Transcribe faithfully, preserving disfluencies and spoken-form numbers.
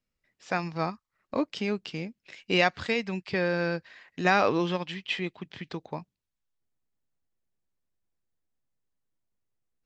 Ça me va. Ok, ok. Et après, donc euh, là, aujourd'hui, tu écoutes plutôt quoi?